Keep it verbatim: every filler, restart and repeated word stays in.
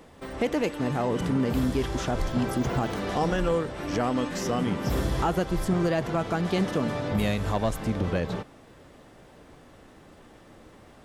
Հետևեք մեր հաղորդումներին երկուշաբթիից ուրբաթ ամեն օր ժամը քսանից Ազատություն լրատվական կենտրոն, միայն հավաստի լուրեր։